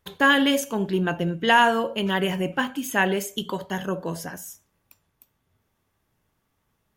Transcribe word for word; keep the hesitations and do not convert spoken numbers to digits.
Costales con clima templado en áreas de pastizales y costas rocosas.